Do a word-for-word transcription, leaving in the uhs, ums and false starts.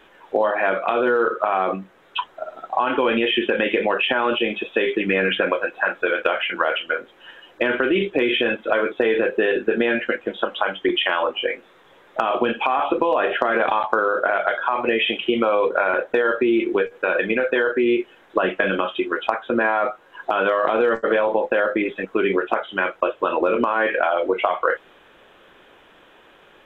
or have other um, uh, ongoing issues that make it more challenging to safely manage them with intensive induction regimens. And for these patients, I would say that the, the management can sometimes be challenging. Uh, when possible, I try to offer a, a combination chemotherapy uh, with uh, immunotherapy, like bendamustine rituximab. Uh, there are other available therapies, including rituximab plus lenalidomide, uh, which offer